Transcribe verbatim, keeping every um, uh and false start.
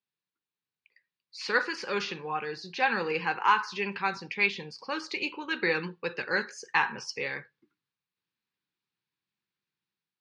Surface ocean waters generally have oxygen concentrations close to equilibrium with the Earth's atmosphere.